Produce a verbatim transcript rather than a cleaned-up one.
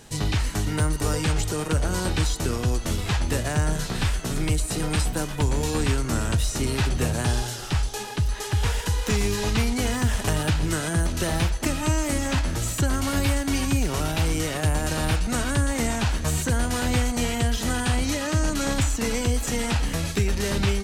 Нам вдвоем что радость, что беда, вместе мы с тобою навсегда. Ты у меня одна такая, самая милая, родная, самая нежная на свете. Ты для меня